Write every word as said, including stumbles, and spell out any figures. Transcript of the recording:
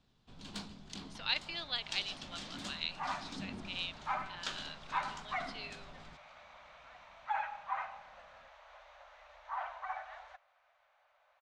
So I feel like I need to level up my exercise game. Uh, I would like to...